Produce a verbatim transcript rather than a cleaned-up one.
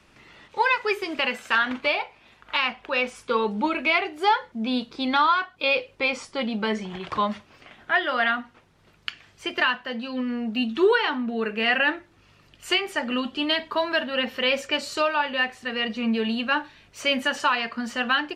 Un acquisto interessante è questo burgers di quinoa e pesto di basilico. Allora, si tratta di, un, di due hamburger senza glutine, con verdure fresche, solo olio extravergine di oliva, senza soia, conservanti,